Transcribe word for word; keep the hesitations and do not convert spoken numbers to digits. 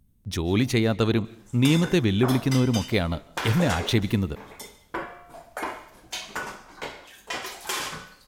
ജോലി ചെയ്യാത്തവരും നിയമത്തെ വെല്ലുവിളിക്കുന്നവരുമൊക്കെയാണ് എന്നെ ആക്ഷേപിക്കുന്നത്.